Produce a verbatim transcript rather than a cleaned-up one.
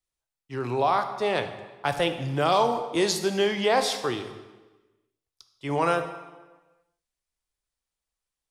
You're locked in. I think no is the new yes for you. Do you want to